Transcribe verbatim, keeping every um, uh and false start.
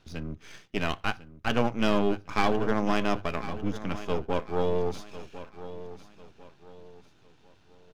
And, you know, I, I don't know how we're going to line up. I don't know who's going to fill what roles.